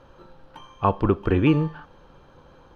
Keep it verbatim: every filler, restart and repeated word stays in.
అప్పుడు ప్రవీణ్